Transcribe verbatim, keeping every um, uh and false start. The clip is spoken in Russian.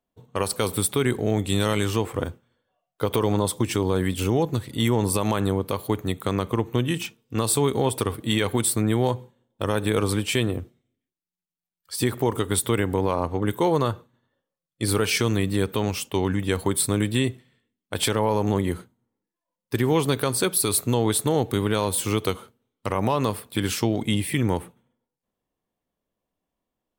рассказывает историю о генерале Жофре, которому наскучило ловить животных, и он заманивает охотника на крупную дичь на свой остров и охотится на него ради развлечения. С тех пор, как история была опубликована, извращенная идея о том, что люди охотятся на людей, очаровала многих. Тревожная концепция снова и снова появлялась в сюжетах романов, телешоу и фильмов.